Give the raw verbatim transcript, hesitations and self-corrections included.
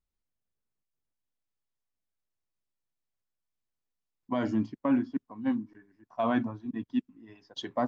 Bah, je ne suis pas le seul quand même. Je, je travaille dans une équipe et ça se passe